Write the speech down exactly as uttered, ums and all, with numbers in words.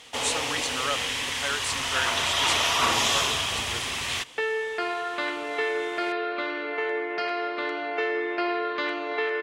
For some reason or other, the pirates seem very much disappointed.